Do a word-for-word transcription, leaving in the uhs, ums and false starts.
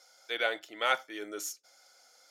Dedan Kimathi in this